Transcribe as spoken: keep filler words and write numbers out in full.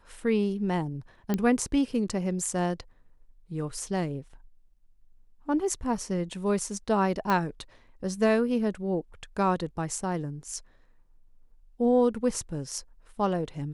free men, and when speaking to him said, "Your slave." On his passage voices died out, as though he had walked guarded by silence. Awed whispers followed him.